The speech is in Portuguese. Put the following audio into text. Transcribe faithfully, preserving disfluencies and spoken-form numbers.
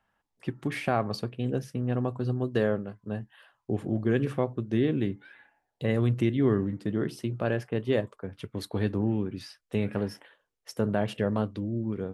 que puxava, só que ainda assim era uma coisa moderna, né? O, o grande foco dele é o interior. O interior, sim, parece que é de época. Tipo, os corredores, tem aquelas estandartes de armadura.